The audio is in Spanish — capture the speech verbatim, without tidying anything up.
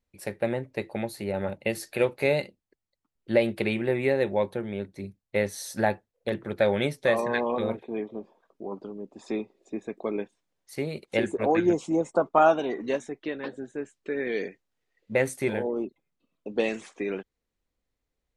Exactamente, ¿cómo se llama? Es creo que La increíble vida de Walter Mitty. Es la, el protagonista, es el Oh, la actor. increíble. Walter Mitty, sí, sí sé cuál es. Sí, Sí, el sé- Oye, protagonista. sí está padre. Ya sé quién es. Es este. Ben Stiller. Oh, Ben Stiller.